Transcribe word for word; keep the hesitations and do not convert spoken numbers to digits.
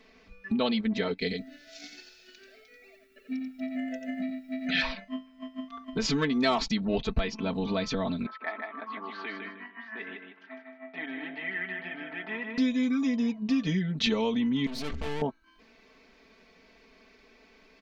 Not even joking. There's some really nasty water-based levels later on in this game, as you will soon see. Jolly music.